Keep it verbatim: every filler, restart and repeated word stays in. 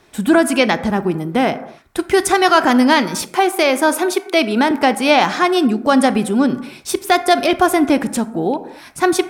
두드러지게 나타나고 있는데 투표 참여가 가능한 십팔 세에서 삼십 대 미만까지의 한인 유권자 비중은 십사 점 일 퍼센트에 그쳤고 삼십